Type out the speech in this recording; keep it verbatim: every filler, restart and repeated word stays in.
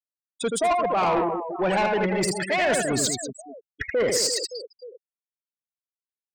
So talk about what happened in his parents was pissed.